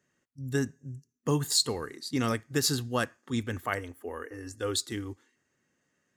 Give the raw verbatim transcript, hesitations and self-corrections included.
the both stories. You know, like this is what we've been fighting for, is those two